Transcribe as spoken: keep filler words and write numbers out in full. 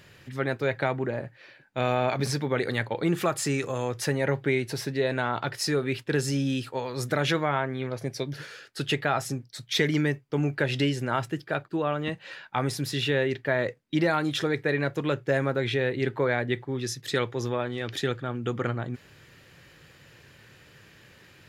na to, jaká bude. Uh, aby jsme se pobavili o nějakou inflaci, o ceně ropy, co se děje na akciových trzích, o zdražování, vlastně co, co čeká, asi co čelíme tomu každý z nás teďka aktuálně. A myslím si, že Jirka je ideální člověk tady na tohle téma, takže Jirko, já děkuju, že jsi přijal pozvání a přijel k nám do Brna.